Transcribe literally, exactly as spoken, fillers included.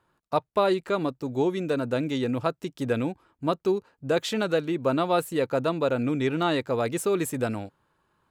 ಅಪ್ಪಾಯಿಕ ಮತ್ತು ಗೋವಿಂದನ ದಂಗೆಯನ್ನು ಹತ್ತಿಕ್ಕಿದನು ಮತ್ತು ದಕ್ಷಿಣದಲ್ಲಿ ಬನವಾಸಿಯ ಕದಂಬರನ್ನು ನಿರ್ಣಾಯಕವಾಗಿ ಸೋಲಿಸಿದನು.